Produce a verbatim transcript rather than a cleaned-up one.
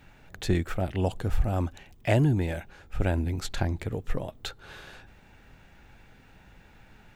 verktyg för att locka fram ännu mer förändringstankar och prat.